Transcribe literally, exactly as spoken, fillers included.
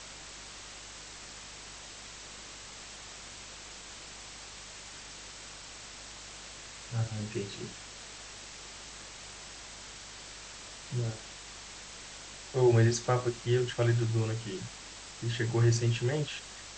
慢慢憋住。Oh, mas esse papo aqui, eu te falei do dono aqui, ele chegou recentemente.